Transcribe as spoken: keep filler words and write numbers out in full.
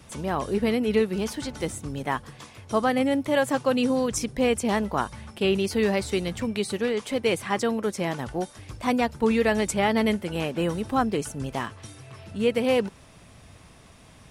며 의회는 이를 위해 소집됐습니다. 법안에는 테러 사건 이후 집회 제한과 개인이 소유할 수 있는 총기 수를 최대 사 정으로 제한하고 탄약 보유량을 제한하는 등의 내용이 포함되어 있습니다. 이에 대해